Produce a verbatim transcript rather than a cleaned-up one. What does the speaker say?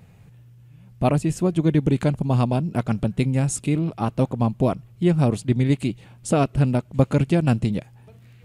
Para siswa juga diberikan pemahaman akan pentingnya skill atau kemampuan yang harus dimiliki saat hendak bekerja nantinya.